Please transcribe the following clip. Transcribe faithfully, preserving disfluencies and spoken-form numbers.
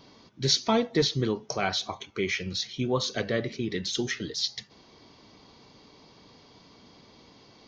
Despite these middle-class occupations he was a dedicated socialist.